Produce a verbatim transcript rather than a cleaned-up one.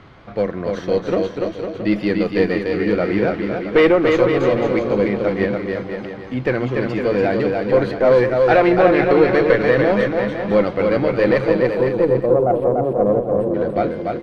por nosotros, diciendo te destruyo la vida, pero nosotros lo hemos visto venir también, y tenemos un hechizo de daño, por si cabe. Ahora mismo en el PvP perdemos, bueno, perdemos de lejos, de lejos, de todas las zonas, ¿vale?